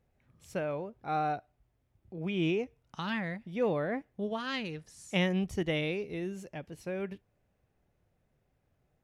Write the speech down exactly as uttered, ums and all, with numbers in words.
So, uh, we are your wives. And today is episode